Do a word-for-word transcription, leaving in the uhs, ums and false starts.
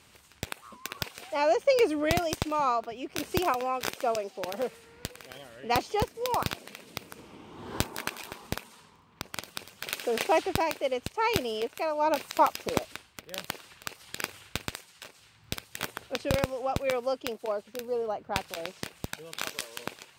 Now this thing is really small, but you can see how long it's going for. Yeah, I know, right? That's just one. So despite the fact that it's tiny, it's got a lot of pop to it. Yeah. Which is what we were looking for, because we really like cracklers.